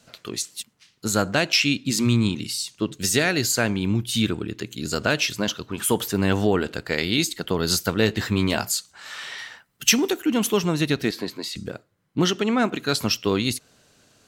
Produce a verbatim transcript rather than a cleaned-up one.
То есть задачи изменились. Тут взяли сами и мутировали такие задачи, знаешь, как у них собственная воля такая есть, которая заставляет их меняться. Почему так людям сложно взять ответственность на себя? Мы же понимаем прекрасно, что есть